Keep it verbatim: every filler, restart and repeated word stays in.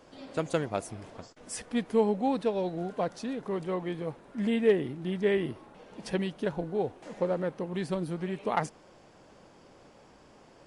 짬짬이 봤습니다. 스피드하고 저거고 봤지. 그 저기 저 리레이 리레이 재밌게 하고 그다음에 또 우리 선수들이 또 아